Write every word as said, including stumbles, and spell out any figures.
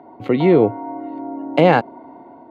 for you. And